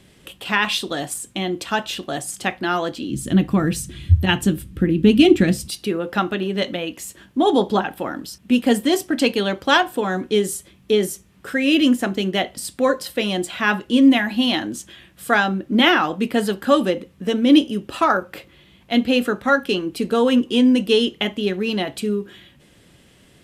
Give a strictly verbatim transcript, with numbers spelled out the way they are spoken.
cashless and touchless technologies. And of course, that's of pretty big interest to a company that makes mobile platforms, because this particular platform is, is creating something that sports fans have in their hands from now, because of COVID. The minute you park and pay for parking, to going in the gate at the arena, to